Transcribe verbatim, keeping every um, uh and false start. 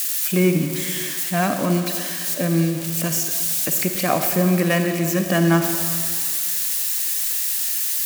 pflegen. Ja, und ähm, das, es gibt ja auch Firmengelände, die sind dann nach